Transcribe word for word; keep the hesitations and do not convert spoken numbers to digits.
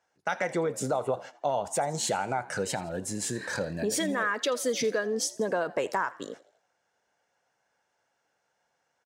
大概就会知道说，哦，三峡那可想而知是可能的。你是拿旧市区跟那个北大比？